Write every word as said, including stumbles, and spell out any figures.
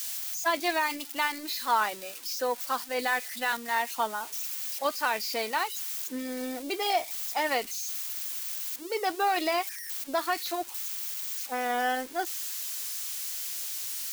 Sadece verniklenmiş hali, işte o kahveler, kremler falan, o tarz şeyler. Hmm, bir de evet, bir de böyle daha çok e, nasıl